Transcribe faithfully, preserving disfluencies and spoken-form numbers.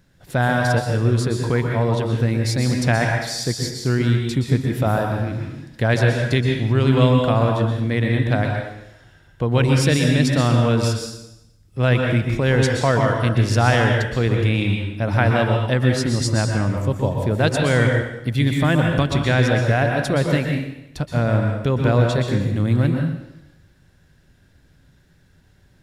fast, elusive, quick, all those different things. Same with tack, six three, two fifty-five. Guys that did really well in college and made an impact. But what he said he missed on was like the player's heart and desire to play the game at a high level every single snap they're on the football field. That's where, if you can find a bunch of guys like that, that's where I think uh, Bill Belichick in New England